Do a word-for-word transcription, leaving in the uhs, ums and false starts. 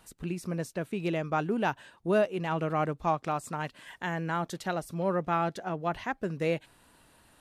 Police Minister Fikile Mbalula were in Eldorado Park last night. And now to tell us more about uh, what happened there,